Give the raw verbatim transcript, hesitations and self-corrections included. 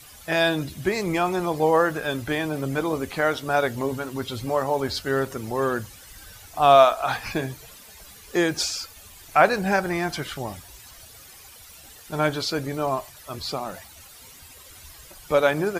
And being young in the Lord and being in the middle of the charismatic movement, which is more Holy Spirit than Word, uh, it's I didn't have any answers for him. And I just said, you know, I'm sorry. But I knew that